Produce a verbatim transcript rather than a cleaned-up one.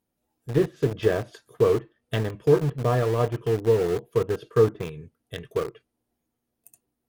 This suggests, quote, an important biological role for this protein, end quote.